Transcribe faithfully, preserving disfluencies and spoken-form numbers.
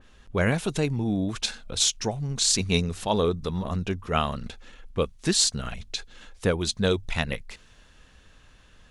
Wherever they moved, a strong singing followed them underground, but this night there was no panic.